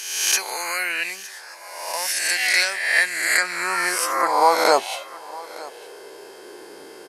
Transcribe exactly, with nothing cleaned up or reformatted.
the overrunning of the club and become new Miss Football Club.